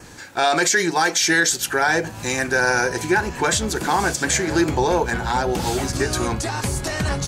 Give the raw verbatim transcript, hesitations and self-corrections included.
Uh, make sure you like, share, subscribe, and uh, if you got any questions or comments, make sure you leave them below, and I will always get to them.